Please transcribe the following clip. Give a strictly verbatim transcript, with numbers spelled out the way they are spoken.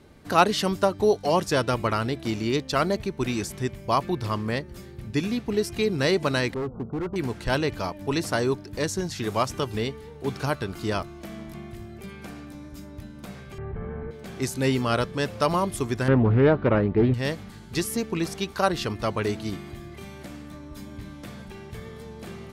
कार्यक्षमता को और ज्यादा बढ़ाने के लिए चाणक्यपुरी स्थित बापू धाम में दिल्ली पुलिस के नए बनाए गए सिक्योरिटी मुख्यालय का पुलिस आयुक्त एस एन श्रीवास्तव ने उद्घाटन किया। इस नई इमारत में तमाम सुविधाएं मुहैया कराई गई हैं, जिससे पुलिस की कार्यक्षमता बढ़ेगी।